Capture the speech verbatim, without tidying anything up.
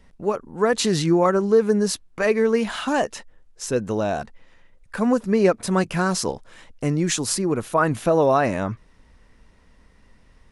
"What wretches you are to live in this beggarly hut," said the lad. "Come with me up to my castle, and you shall see what a fine fellow I am."